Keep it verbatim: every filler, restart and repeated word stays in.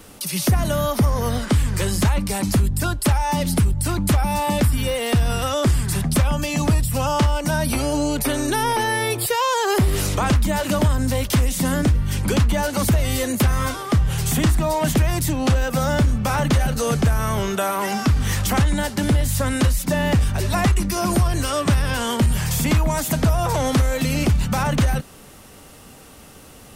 If you're shallow, cause I got two, two types, two, two types, yeah. So tell me which one are you tonight, yeah. Bad girl go on vacation, good girl go stay in town. She's going straight to heaven, bad girl go down, down. Try not to misunderstand, I like the good one around. She wants to go home early, bad girl.